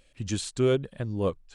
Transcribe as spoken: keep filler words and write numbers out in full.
He just stood and looked.